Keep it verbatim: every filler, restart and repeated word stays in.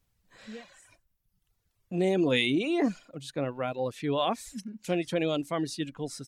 Yes. Namely, I'm just going to rattle a few off. Mm-hmm. twenty twenty-one Pharmaceutical